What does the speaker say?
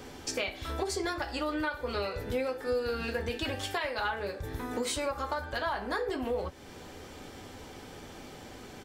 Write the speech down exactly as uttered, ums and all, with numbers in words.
して、もしなんかいろんなこの留学ができる機会がある募集がかかったら何でも